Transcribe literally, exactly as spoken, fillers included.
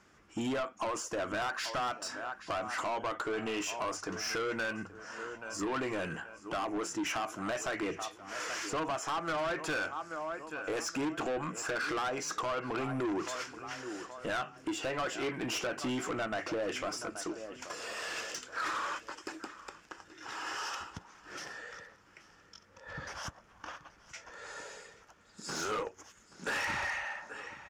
Hier aus der Werkstatt beim Schrauberkönig aus dem schönen Solingen, da wo es die scharfen Messer gibt. So, was haben wir heute? Es geht drum Verschleißkolben Ringnut. Ja, ich hänge euch eben ins Stativ und dann erkläre ich was dazu. So.